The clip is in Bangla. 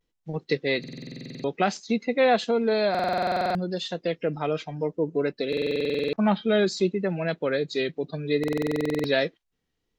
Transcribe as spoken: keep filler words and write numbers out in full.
ভর্তি হয়ে যাই। তো ক্লাস থ্রি থেকে আসলে আহ, ওদের সাথে একটা ভালো সম্পর্ক গড়ে তোলে। এখন আসলে স্মৃতিতে মনে পড়ে যে প্রথম যে যায়